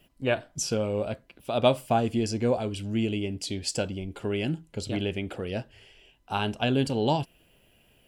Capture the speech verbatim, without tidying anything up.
Yeah. So uh, about five years ago, I was really into studying Korean because yeah. we live in Korea. And I learned a lot.